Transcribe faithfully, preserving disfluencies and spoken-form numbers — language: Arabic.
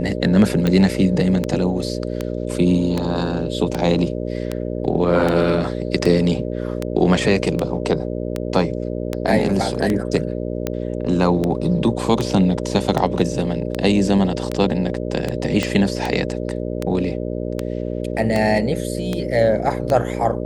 إنما في المدينة في دايما تلوث وفي آه، صوت عالي وإيه تاني ومشاكل بقى وكده. طيب ايوه أنقل فعلا. للسؤال التاني، لو ادوك فرصة إنك تسافر عبر الزمن، أي زمن هتختار إنك ت- تعيش فيه نفس حياتك وليه؟ انا نفسي آه، احضر حرب